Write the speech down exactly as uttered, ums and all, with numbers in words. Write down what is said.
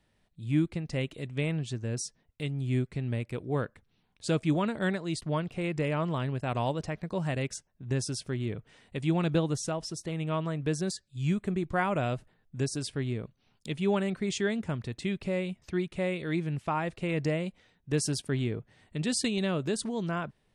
you can take advantage of this and you can make it work. So if you want to earn at least one K a day online without all the technical headaches, this is for you. If you want to build a self-sustaining online business you can be proud of, this is for you. If you want to increase your income to two K, three K, or even five K a day, this is for you. And just so you know, this will not